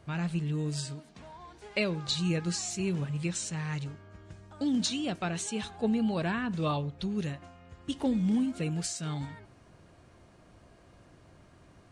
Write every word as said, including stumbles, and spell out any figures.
maravilhoso. É o dia do seu aniversário. Um dia para ser comemorado à altura e com muita emoção.